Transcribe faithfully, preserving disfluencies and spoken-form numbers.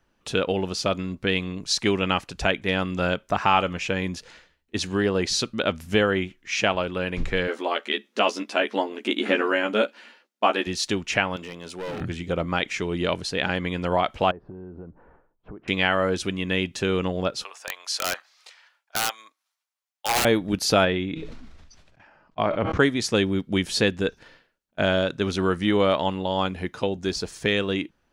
to all of a sudden being skilled enough to take down the, the harder machines is really a very shallow learning curve. Like, it doesn't take long to get your head around it, but it is still challenging as well, because you've got to make sure you're obviously aiming in the right places and switching arrows when you need to and all that sort of thing. So um, I would say, I, previously we, we've said that uh, there was a reviewer online who called this a fairly